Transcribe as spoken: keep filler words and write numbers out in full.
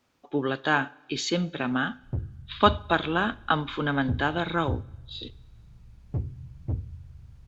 El pobletà, i sempre a mà, pot parlar amb fonamentada raó.